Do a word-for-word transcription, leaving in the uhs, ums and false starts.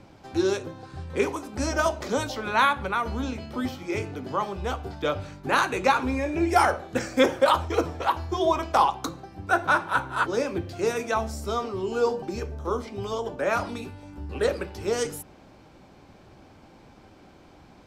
good. It was good old country life, and I really appreciate the growing up stuff. Now they got me in New York. Who would have thought? Let me tell y'all something a little bit personal about me. Let me tell you